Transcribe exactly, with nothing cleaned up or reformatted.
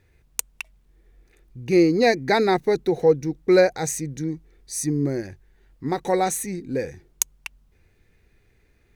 Gɛ nye Ghana ƒe toxɔdu kple asidu si me makɔlasi le.